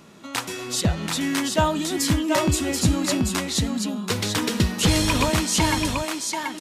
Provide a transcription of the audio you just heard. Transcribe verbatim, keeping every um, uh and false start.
想知道阴晴圆缺究竟为什么？天会下。